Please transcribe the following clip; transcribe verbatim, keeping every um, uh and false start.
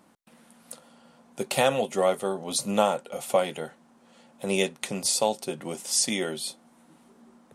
The camel driver was not a fighter, and he had consulted with seers.